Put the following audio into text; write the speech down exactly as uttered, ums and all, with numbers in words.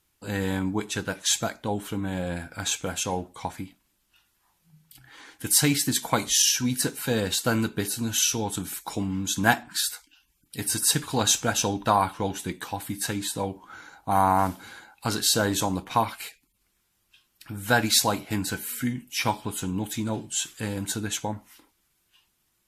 um, which I'd expect though from a espresso coffee. The taste is quite sweet at first, then the bitterness sort of comes next. It's a typical espresso dark roasted coffee taste though, and as it says on the pack, very slight hint of fruit, chocolate and nutty notes um, to this one.